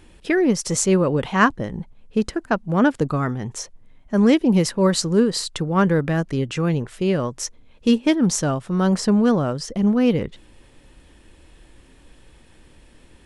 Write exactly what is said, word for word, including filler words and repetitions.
Curious to see what would happen, he took up one of the garments, and leaving his horse loose to wander about the adjoining fields, he hid himself among some willows and waited.